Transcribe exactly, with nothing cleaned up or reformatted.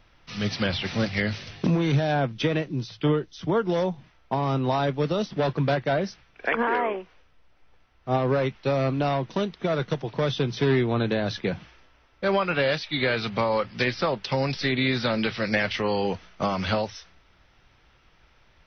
Mixmaster Clint here. We have Janet and Stuart Swerdlow on live with us. Welcome back, guys. Thank you. Hi. All right. Um, now, Clint got a couple questions here he wanted to ask you. I wanted to ask you guys about, they sell tone C Ds on different natural um, health